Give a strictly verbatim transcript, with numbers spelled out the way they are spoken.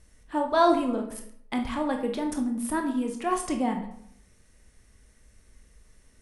How well he looks, and how like a gentleman's son he is dressed again!